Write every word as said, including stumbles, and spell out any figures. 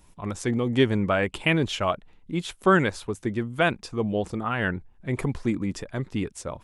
On a signal given by a cannon shot, each furnace was to give vent to the molten iron and completely to empty itself.